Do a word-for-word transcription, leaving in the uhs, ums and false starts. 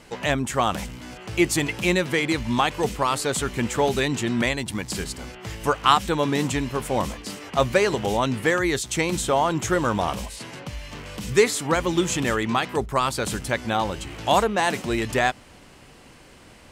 M-Tronic. It's an innovative microprocessor-controlled engine management system for optimum engine performance, available on various chainsaw and trimmer models. This revolutionary microprocessor technology automatically adapts